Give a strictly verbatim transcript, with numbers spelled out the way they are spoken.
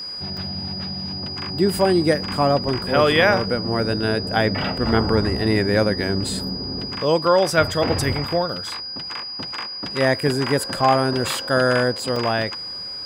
I do find you get caught up on collision yeah. a little bit more than uh, I remember in the, any of the other games. Little girls have trouble taking corners. Yeah, because it gets caught on their skirts or like